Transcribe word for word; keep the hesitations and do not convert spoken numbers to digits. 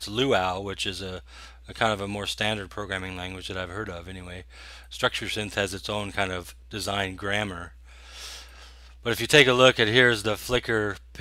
Luau, which is a, a kind of a more standard programming language that I've heard of anyway. StructureSynth has its own kind of design grammar. But if you take a look at, here's the Flickr